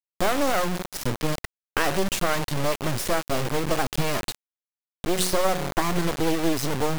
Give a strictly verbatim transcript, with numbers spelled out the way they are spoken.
No, no, said Dick. I've been trying to make myself angry, but I can't. You're so abominably reasonable.